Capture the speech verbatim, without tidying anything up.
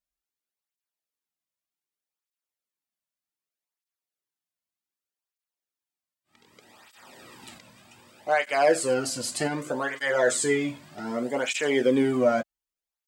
Alright guys, uh, this is Tim from Ready Made R C. Uh, I'm going to show you the new uh,